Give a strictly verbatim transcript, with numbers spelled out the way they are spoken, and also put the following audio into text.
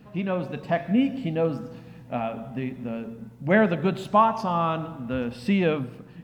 He knows the technique. He knows uh, the, the where the good spots on the Sea of